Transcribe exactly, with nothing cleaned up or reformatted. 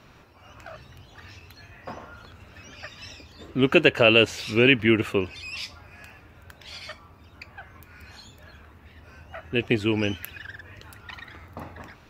Look at the colors, very beautiful. Let me zoom in.